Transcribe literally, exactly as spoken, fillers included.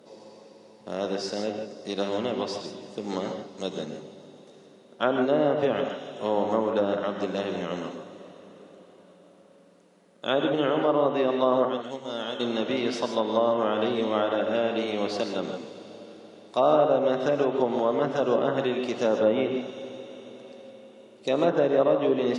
هذا السند إلى هنا بصري ثم مدني. عن نافع وهو مولى عبد الله بن عمر عن ابن عمر رضي الله عنهما عن النبي صلى الله عليه وعلى آله وسلم قال: مثلكم ومثل أهل الكتابين كمثل رجل